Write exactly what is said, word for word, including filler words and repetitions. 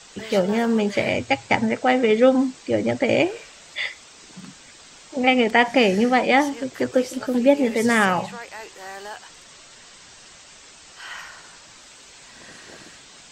Kiểu như mình sẽ chắc chắn sẽ quay về room, kiểu như thế. Nghe người ta kể như vậy á, chứ tôi cũng không biết như thế nào.